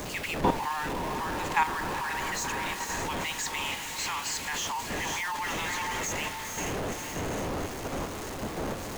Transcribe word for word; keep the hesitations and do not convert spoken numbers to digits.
You people are part of the fabric, part of the history, what makes me so special, and we are one of those unique states.